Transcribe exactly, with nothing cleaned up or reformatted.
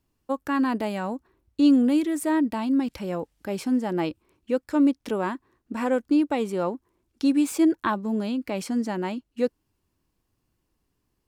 कानाडायाव इं नैरोजा दाइन मायथाइयाव गायसनजानाय, यक्षमित्रआ भारतनि बायजोआव गिबिसिन आबुङै गायसनजानाय यक्षगान।